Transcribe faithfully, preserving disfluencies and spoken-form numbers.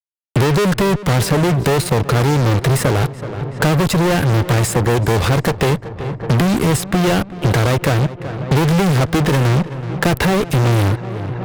ᱵᱚᱫᱚᱞ ᱛᱮ ᱯᱟᱨᱥᱟᱞᱤᱠ ᱫᱚ ᱥᱚᱨᱠᱟᱨᱤ ᱢᱚᱱᱛᱨᱤ ᱥᱟᱞᱟᱜ ᱠᱟᱜᱚᱡᱽ ᱨᱮᱭᱟᱜ ᱱᱟᱯᱟᱭ ᱥᱟᱹᱜᱟᱹᱭ ᱵᱮᱣᱦᱟᱨ ᱠᱟᱛᱮ ᱰᱤ ᱮᱥ ᱯᱤ ᱟᱜ ᱫᱟᱨᱟᱭ ᱠᱟᱱ ᱵᱚᱫᱞᱤ ᱦᱟᱹᱯᱤᱫ ᱨᱮᱱᱟᱜ ᱠᱟᱛᱷᱟᱭ ᱮᱢᱟᱭᱟ।